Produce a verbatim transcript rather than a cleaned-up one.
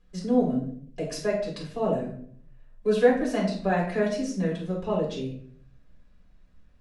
Norman, expected to follow, was represented by a courteous note of apology.